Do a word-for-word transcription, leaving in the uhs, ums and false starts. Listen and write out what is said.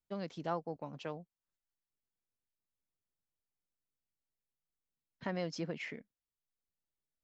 中有提到过广州，还没有机会去。